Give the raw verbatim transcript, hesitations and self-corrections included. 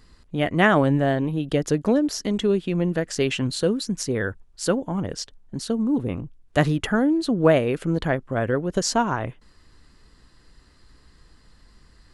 Yet now and then he gets a glimpse into a human vexation so sincere, so honest, and so moving, that he turns away from the typewriter with a sigh.